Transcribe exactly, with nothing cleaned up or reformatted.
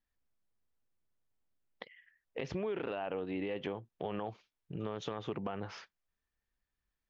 Es muy raro, diría yo, o no, no en zonas urbanas.